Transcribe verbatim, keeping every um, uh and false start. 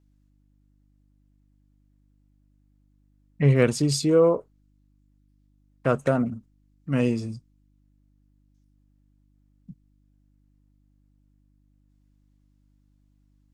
Ejercicio katana, me dices.